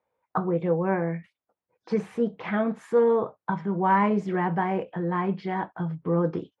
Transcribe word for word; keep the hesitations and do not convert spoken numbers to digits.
a widower, to seek counsel of the wise Rabbi Elijah of Brody.